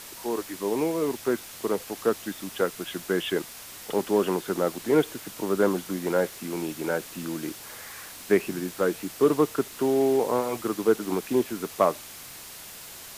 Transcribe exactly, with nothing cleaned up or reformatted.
хора ги вълнува. Европейското първенство, както и се очакваше, беше отложено с една година. Ще се проведе между единайсети юни и единайсети юли две хиляди двайсет и първа, като а, градовете домакини се запазват.